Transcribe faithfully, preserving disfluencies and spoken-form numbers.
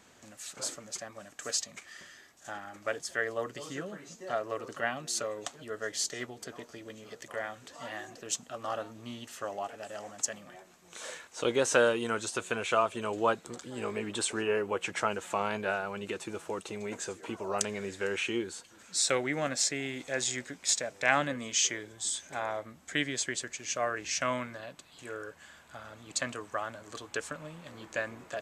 from the standpoint of twisting. Um, but it's very low to the heel, uh, low to the ground, so you're very stable typically when you hit the ground, and there's not a need for a lot of that elements anyway. So I guess, uh, you know, just to finish off, you know, what, you know, maybe just reiterate what you're trying to find uh, when you get through the fourteen weeks of people running in these various shoes. So we want to see, as you step down in these shoes, um, previous research has already shown that you're, um, you tend to run a little differently, and you then that